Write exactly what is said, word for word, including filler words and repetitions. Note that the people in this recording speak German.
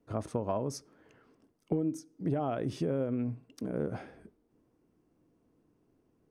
Kraft voraus. Und ja, ich ähm, äh,